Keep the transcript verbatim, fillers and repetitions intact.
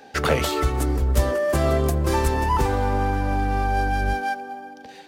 Gespräch.